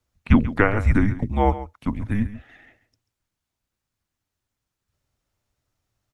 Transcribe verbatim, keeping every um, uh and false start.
kiểu cá gì đấy cũng ngon kiểu như thế.